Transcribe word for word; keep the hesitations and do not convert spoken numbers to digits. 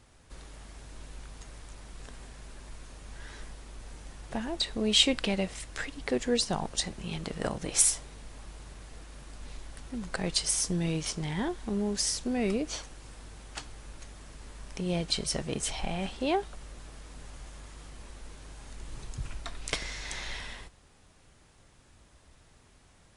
But we should get a pretty good result at the end of all this. We'll go to smooth now, and we'll smooth the edges of his hair here.